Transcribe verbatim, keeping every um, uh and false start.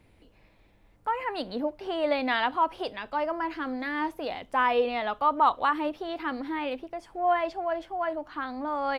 ก้อยทำอย่างนี้ทุกทีเลยนะแล้วพอผิดนะก้อยก็มาทำหน้าเสียใจเนี่ยแล้วก็บอกว่าให้พี่ทำให้พี่ก็ช่วยช่วยช่วยทุกครั้งเลย